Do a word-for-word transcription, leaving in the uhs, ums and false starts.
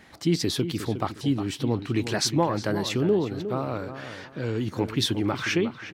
C'est ceux qui font partie de, justement de tous les classements internationaux, n'est-ce pas, euh, y compris ceux du marché.